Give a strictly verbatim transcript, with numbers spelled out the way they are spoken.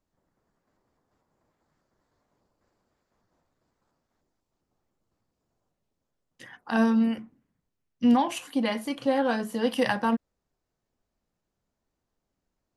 Euh, non, je trouve qu'il est assez clair. Euh, C'est vrai qu'à part